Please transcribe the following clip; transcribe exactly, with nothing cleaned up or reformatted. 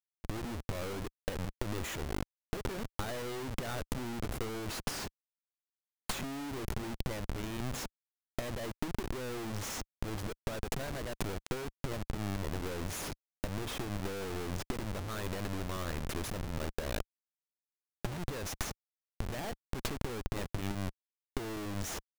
pretty hard initially. Okay. I got through the first two or three campaigns, and I think it was, was by the time I got to the third campaign, it was a mission where it was getting behind enemy lines or something like that. I just, that particular campaign is